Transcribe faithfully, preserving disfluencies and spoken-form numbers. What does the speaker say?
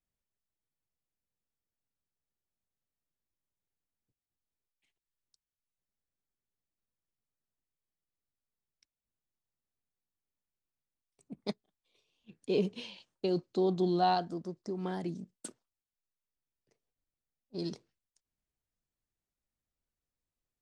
E- Eu tô do lado do teu marido. Ele,